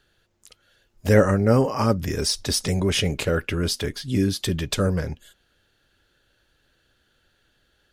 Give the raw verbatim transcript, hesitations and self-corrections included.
There are no obvious distinguishing characteristics used to determine